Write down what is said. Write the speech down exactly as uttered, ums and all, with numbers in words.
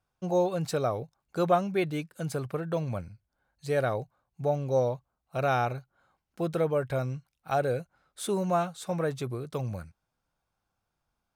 "अंग ओनसोलाव गोबां बेदिक ओनसोलफोर दंमोन, जेराव बंग, राढ़, पुंड्रबर्धन आरो सुह्मा साम्रायजोबो दंमोन।"